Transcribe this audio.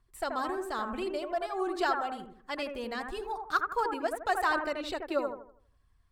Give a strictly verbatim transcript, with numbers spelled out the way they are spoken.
સમારોહ સાંભળીને મને ઊર્જા મળી અને તેનાથી હું આખો દિવસ પસાર કરી શક્યો.